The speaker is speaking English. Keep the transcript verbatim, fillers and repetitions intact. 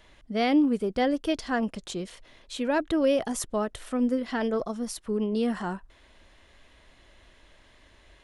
Then, with a delicate handkerchief, she rubbed away a spot from the handle of a spoon near her.